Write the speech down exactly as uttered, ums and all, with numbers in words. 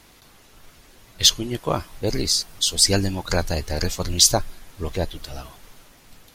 Eskuinekoa, berriz, sozialdemokrata eta erreformista, blokeatuta dago.